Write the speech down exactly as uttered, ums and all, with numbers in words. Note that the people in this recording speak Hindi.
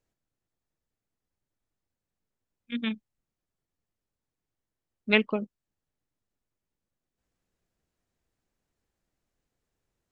हम्म। बिल्कुल।